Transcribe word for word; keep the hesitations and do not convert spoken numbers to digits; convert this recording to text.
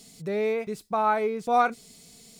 They despise for